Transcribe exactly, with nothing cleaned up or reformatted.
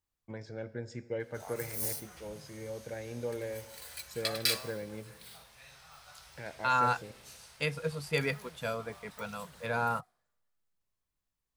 Mencioné al principio, hay factores genéticos y de otra índole se deben de prevenir a- Ah, hacerse. eso, eso sí había escuchado de que, bueno, era